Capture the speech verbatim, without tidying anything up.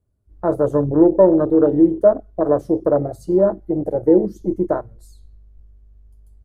Es desenvolupa una dura lluita per la supremacia entre déus i titans.